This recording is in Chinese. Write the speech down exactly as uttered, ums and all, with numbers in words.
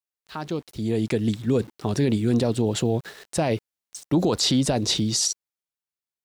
他就提了一个理论，哦，这个理论叫做说，在如果七战七胜，